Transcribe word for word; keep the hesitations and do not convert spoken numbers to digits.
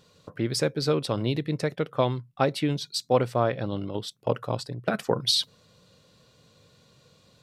Our previous episodes on needipintech dot com, iTunes, Spotify, and on most podcasting platforms.